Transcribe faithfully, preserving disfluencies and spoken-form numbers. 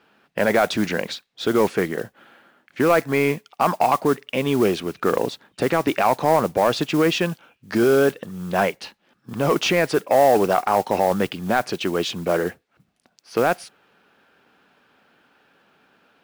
and I got two drinks. So go figure. If you're like me, I'm awkward anyways with girls. Take out the alcohol in a bar situation, good night. No chance at all without alcohol making that situation better. So that's